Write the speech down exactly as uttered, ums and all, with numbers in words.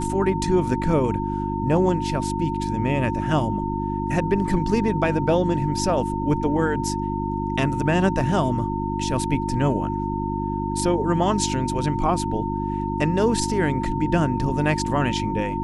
forty-two of the code, "No one shall speak to the man at the helm," had been completed by the bellman himself with the words, "And the man at the helm shall speak to no one." So remonstrance was impossible, and no steering could be done till the next varnishing day.